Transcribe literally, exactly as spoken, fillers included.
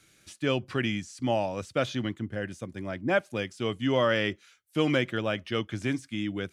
still pretty small, especially when compared to something like Netflix. So if you are a filmmaker like Joe Kosinski with